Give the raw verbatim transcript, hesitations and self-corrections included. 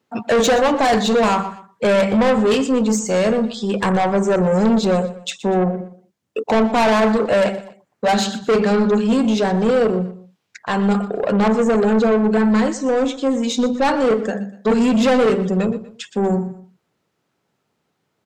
Eu tinha vontade de ir lá. É, uma vez me disseram que a Nova Zelândia, tipo, comparado, é, eu acho que pegando do Rio de Janeiro, a, no, a Nova Zelândia é o lugar mais longe que existe no planeta, do Rio de Janeiro, entendeu? Tipo,